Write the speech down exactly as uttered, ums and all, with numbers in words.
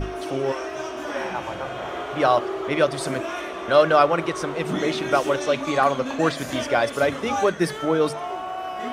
for maybe I'll maybe I'll do some no no I want to get some information about what it's like being out on the course with these guys. But I think what this boils